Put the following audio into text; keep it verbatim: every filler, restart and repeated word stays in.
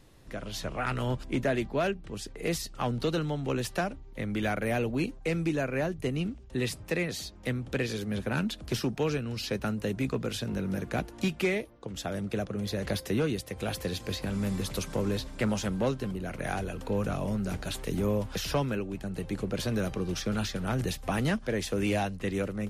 Carrer Serrano i tal i qual, pues és on tot el món vol estar, en Vila-real avui. En Vila-real tenim les tres empreses més grans, que suposen un setanta i pico per cent del mercat, i que, com sabem que la província de Castelló, i este clúster especialment d'estos pobles que mos envolten, Vila-real, Alcora, Onda, Castelló, som el vuitanta i pico per cent de la producció nacional d'Espanya. Per això dia anteriorment